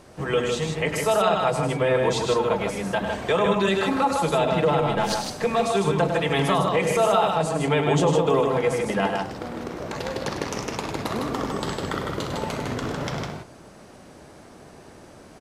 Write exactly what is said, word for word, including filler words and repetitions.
불러주신 백설아 가수님을 모시도록 하겠습니다. 여러분들의 큰 박수가 필요합니다. 큰 박수 부탁드리면서 백설아 가수님을 모셔보도록 하겠습니다.